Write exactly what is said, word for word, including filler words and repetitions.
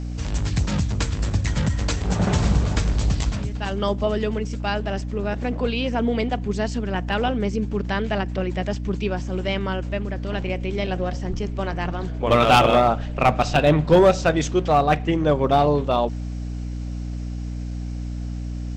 El nou pavelló municipal de l'Espluga de Francolí és el moment de posar sobre la taula el més important de l'actualitat esportiva. Saludem el Pep Morató, l'Adrià Tella i l'Eduard Sánchez. Bona tarda. Bona tarda. Repassarem com s'ha viscut l'acte inaugural del